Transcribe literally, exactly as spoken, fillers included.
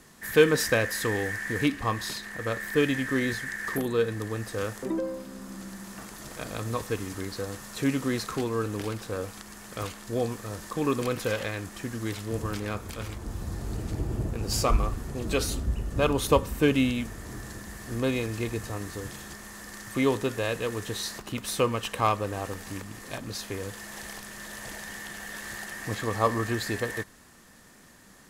thermostats or your heat pumps about thirty degrees cooler in the winter. Uh, not thirty degrees, uh, two degrees cooler in the winter. Uh, warm, uh, cooler in the winter and two degrees warmer in the up uh, in the summer. We'll just that will stop thirty million gigatons of. If we all did that, it would just keep so much carbon out of the atmosphere, which will help reduce the effect of